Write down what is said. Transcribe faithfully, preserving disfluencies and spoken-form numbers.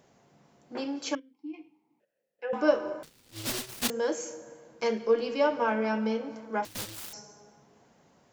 Lim Chong Keat, Albert Winsemius, and Olivia Mariamne Raffles.